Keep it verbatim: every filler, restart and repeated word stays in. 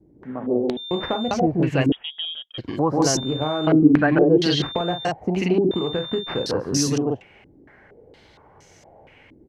Und damit helfen seine Russland, Iran, die beiden Hezbollah sind die guten Unterstützer des syrischen